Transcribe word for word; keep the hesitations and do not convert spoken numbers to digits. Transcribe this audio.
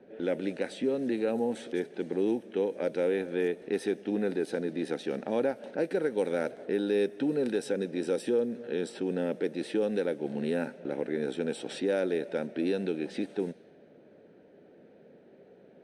la aplicación, digamos, de este producto a través de ese túnel de sanitización. Ahora, hay que recordar, el eh, túnel de sanitización es una petición de la comunidad. Las organizaciones sociales están pidiendo que exista un